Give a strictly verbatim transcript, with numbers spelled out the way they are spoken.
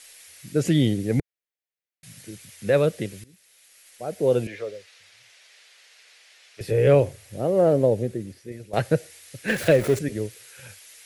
Assim, leva tempo, viu? Quatro horas de jogar. Isso eu, lá na noventa e seis lá. Aí conseguiu.